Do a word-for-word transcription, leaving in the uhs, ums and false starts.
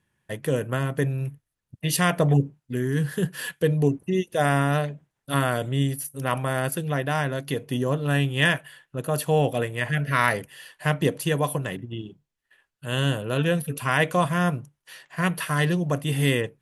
ไอ้เกิดมาเป็นนิชาตบุตรหรือเป็นบุตรที่จะอ่ามีนำมาซึ่งรายได้แล้วเกียรติยศอะไรอย่างเงี้ยแล้วก็โชคอะไรเงี้ยห้ามทายห้ามเปรียบเทียบว่าคนไหนดีเออแล้วเรื่องสุดท้ายก็ห้ามห้ามทายเรื่องอุบัติเหตุ